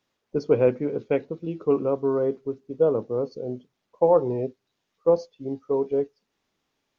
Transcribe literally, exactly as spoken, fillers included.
This will help you effectively collaborate with developers and coordinate cross-team projects